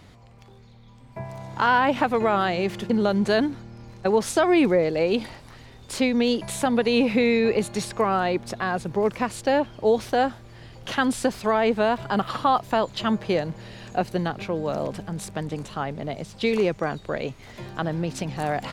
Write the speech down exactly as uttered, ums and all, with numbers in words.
I have arrived in London, well, Surrey really, to meet somebody who is described as a broadcaster, author, cancer thriver, and a heartfelt champion of the natural world and spending time in it. It's Julia Bradbury, and I'm meeting her at